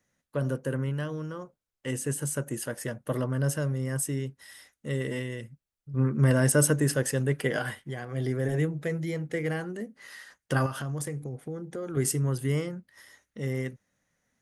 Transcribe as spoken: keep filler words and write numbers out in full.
Cuando termina uno, es esa satisfacción. Por lo menos a mí así eh, m- me da esa satisfacción de que "Ay, ya me liberé de un pendiente grande, trabajamos en conjunto, lo hicimos bien, eh,